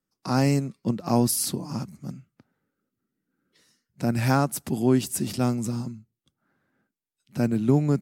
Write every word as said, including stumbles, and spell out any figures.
ein- und auszuatmen. Dein Herz beruhigt sich langsam. Deine Lunge